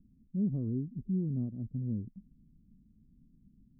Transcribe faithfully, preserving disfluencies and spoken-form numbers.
No hurry. If you are not, I can wait.